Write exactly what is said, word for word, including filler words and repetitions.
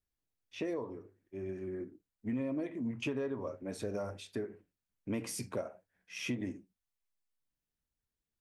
Şey oluyor. e, Güney Amerika ülkeleri var. Mesela işte Meksika, Şili,